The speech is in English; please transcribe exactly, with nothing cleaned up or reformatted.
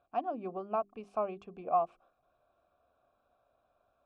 I know you will not be sorry to be off.